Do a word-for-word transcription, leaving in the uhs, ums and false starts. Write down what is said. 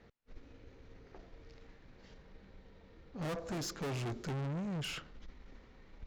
а ты скажи ты умеешь